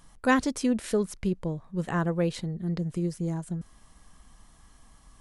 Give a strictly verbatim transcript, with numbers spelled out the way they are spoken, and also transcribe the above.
Gratitude fills people with adoration and enthusiasm.